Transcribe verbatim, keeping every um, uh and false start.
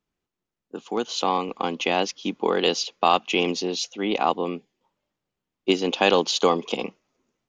The fourth song on jazz keyboardist Bob James' three album is entitled "Storm King".